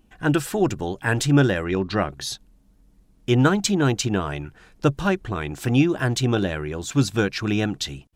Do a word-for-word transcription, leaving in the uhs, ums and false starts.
and affordable anti-malarial drugs. In nineteen ninety-nine, the pipeline for new anti-malarials was virtually empty.